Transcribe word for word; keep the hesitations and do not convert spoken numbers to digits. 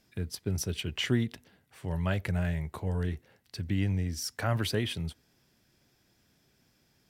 It's been such a treat for Mike and I and Corey to be in these conversations